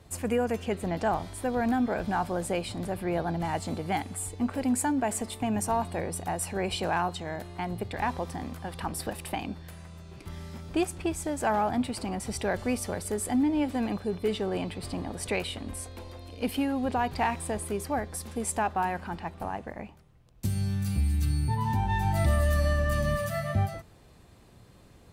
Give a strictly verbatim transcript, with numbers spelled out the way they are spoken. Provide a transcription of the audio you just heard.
For the older kids and adults, there were a number of novelizations of real and imagined events, including some by such famous authors as Horatio Alger and Victor Appleton of Tom Swift fame. These pieces are all interesting as historic resources, and many of them include visually interesting illustrations. If you would like to access these works, please stop by or contact the library.